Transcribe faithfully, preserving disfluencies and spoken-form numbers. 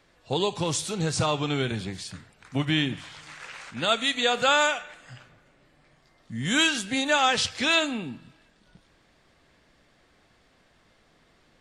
Holocaust'un hesabını vereceksin. Bu bir. Namibya'da yüz bini aşkın